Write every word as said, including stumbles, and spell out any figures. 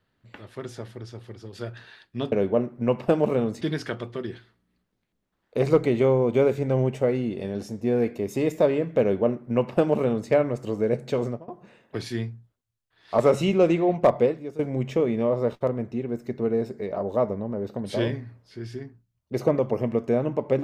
A fuerza, a fuerza, a fuerza. O sea, no pero igual no podemos renunciar. tiene escapatoria. Es lo que yo, yo defiendo mucho ahí, en el sentido de que sí está bien, pero igual no podemos renunciar a nuestros derechos, ¿no? Pues sí. O sea, sí lo digo un papel, yo soy mucho y no vas a dejar mentir, ves que tú eres eh, abogado, ¿no? Me habías comentado. Sí, sí, sí. Es cuando, por ejemplo, te dan un papel